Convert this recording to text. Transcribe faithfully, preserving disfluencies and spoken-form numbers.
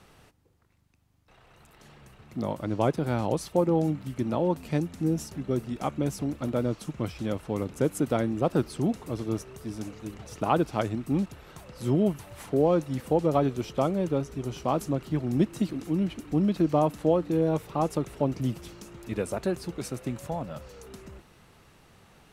Genau, eine weitere Herausforderung, die genaue Kenntnis über die Abmessung an deiner Zugmaschine erfordert. Setze deinen Sattelzug, also das, diese, das Ladeteil hinten, so vor die vorbereitete Stange, dass ihre schwarze Markierung mittig und un unmittelbar vor der Fahrzeugfront liegt. Nee, der Sattelzug ist das Ding vorne.